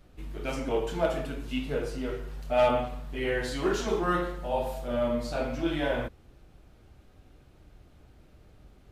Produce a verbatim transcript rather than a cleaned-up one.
It doesn't go too much into the details here. Um, there's the original work of um, Simon Julia